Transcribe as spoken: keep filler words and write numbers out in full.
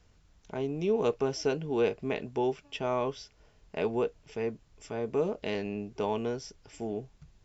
I knew a person who has met both Charles Edward Fab Faber and Douglas Foo